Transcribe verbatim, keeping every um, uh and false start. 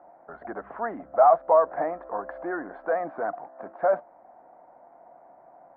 Get a free Valspar paint or exterior stain sample to test